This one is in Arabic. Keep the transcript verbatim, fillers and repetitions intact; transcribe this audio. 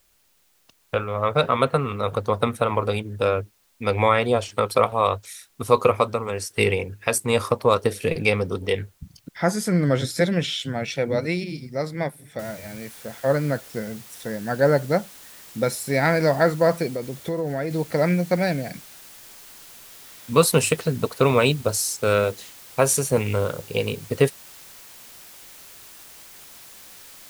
حلو. عامة عامة أنا كنت مهتم فعلا برضه أجيب آه، مجموع عالي، عشان أنا بصراحة بفكر أحضر ماجستير، يعني حاسس إن هي خطوة هتفرق جامد قدام. حاسس ان الماجستير مش مش هيبقى ليه لازمة في يعني في حوار انك ت- في مجالك ده. بس يعني لو عايز بقى تبقى دكتور ومعيد والكلام ده تمام يعني. بص، مش فكرة دكتور معيد بس، آه، حاسس إن آه، يعني بتفرق